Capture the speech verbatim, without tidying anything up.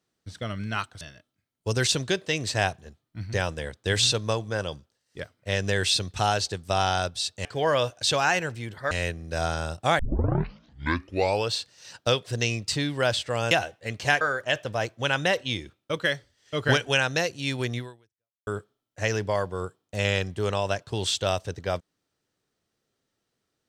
It's going to knock us in it. Well, there's some good things happening mm-hmm. down there. There's mm-hmm. some momentum. Yeah. And there's some positive vibes. And Cora, so I interviewed her. And, uh, all right. Nick Wallace opening two restaurants. Yeah. And Cat at the bike. When I met you. Okay. Okay. When, when I met you, when you were with her, Haley Barbour and doing all that cool stuff at the government.